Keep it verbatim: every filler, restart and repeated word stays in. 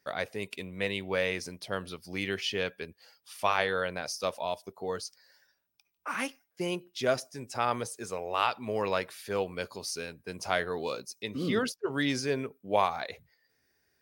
I think, in many ways in terms of leadership and fire and that stuff off the course. I think Justin Thomas is a lot more like Phil Mickelson than Tiger Woods. And mm. here's the reason why.